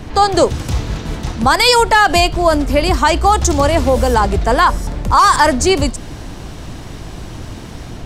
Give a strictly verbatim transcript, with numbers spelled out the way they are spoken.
ಮತ್ತೊಂದು ಮನೆಯೂಟ ಬೇಕು ಅಂತ ಹೇಳಿ ಹೈಕೋರ್ಟ್ ಮೊರೆ ಹೋಗಲಾಗಿತ್ತಲ್ಲ, ಆ ಅರ್ಜಿ